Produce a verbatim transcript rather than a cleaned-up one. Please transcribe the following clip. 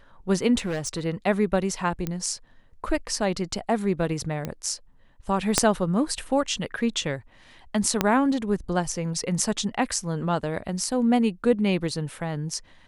was interested in everybody's happiness, quick-sighted to everybody's merits, thought herself a most fortunate creature, and surrounded with blessings in such an excellent mother and so many good neighbours and friends,